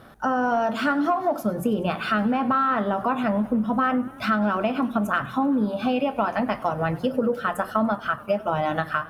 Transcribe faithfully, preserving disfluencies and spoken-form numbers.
เอ่อ ทางห้อง หกศูนย์สี่ เนี่ย ทั้งแม่บ้านแล้วก็ทั้งคุณพ่อบ้าน ทางเราได้ทำความสะอาดห้องนี้ให้เรียบร้อยตั้งแต่ก่อนวันที่คุณลูกค้าจะเข้ามาพักเรียบร้อยแล้วนะคะ